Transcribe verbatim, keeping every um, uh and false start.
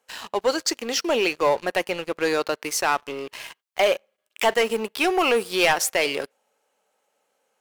Οπότε ξεκινήσουμε λίγο με τα καινούργια προϊόντα της Apple. Ε, κατά γενική ομολογία, Στέλιο,